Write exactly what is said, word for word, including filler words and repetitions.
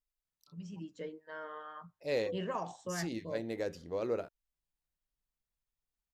come si dice, in, uh, Eh, in rosso, sì, va in ecco. negativo. Allora,